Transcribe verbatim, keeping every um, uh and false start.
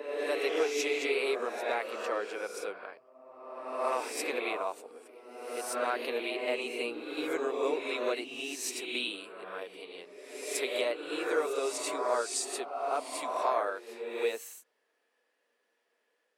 that they put J J Abrams back in charge of Episode nine. Oh, it's going to be an awful movie. It's not going to be anything even remotely what it needs to be, in my opinion, to get either of those two arcs to up to par with